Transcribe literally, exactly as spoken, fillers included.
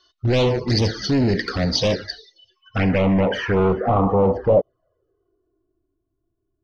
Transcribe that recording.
Well, it's a fluid concept, and I'm not sure if Android's got